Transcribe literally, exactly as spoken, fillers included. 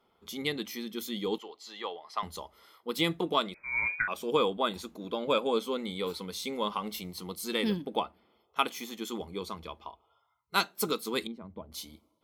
今天的趋势就是由左至右往上走。我今天不管你法说会，我不管你是股东会，或者说你有什么新闻行情什么之类的，嗯、不管它的趋势就是往右上角跑。那这个只会影响短期，